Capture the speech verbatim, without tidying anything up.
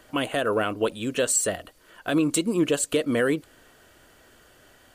my head around what you just said. I mean, didn't you just get married?